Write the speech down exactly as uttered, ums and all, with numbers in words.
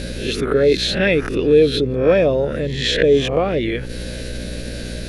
is the great snake that lives in the well and stays by you.